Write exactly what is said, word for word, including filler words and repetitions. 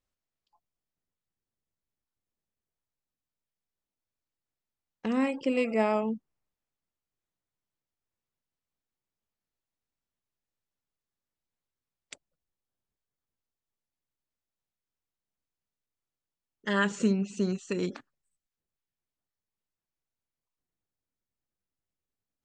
Ai, que legal. Ah, sim, sim, sei.